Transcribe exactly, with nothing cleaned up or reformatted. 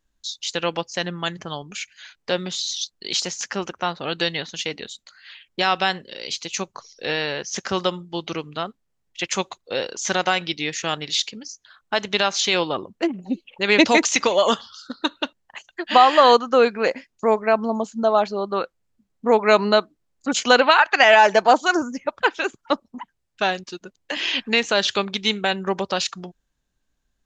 İşte robot senin manitan olmuş. Dönmüş işte sıkıldıktan sonra dönüyorsun şey diyorsun. Ya ben e, işte çok e, sıkıldım bu durumdan. İşte çok e, sıradan gidiyor şu an ilişkimiz. Hadi biraz şey olalım. Ne bileyim toksik olalım. Vallahi onu da uygula programlamasında varsa o da programına tuşları vardır herhalde. Basarız yaparız. Bence de. Neyse aşkım gideyim ben robot aşkı